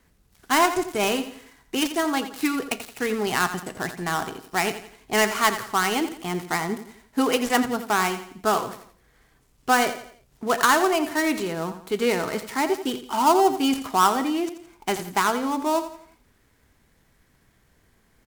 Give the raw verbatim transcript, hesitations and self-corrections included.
I have to say, these sound like two extremely opposite personalities, right? And I've had clients and friends who exemplify both. But what I want to encourage you to do is try to see all of these qualities as valuable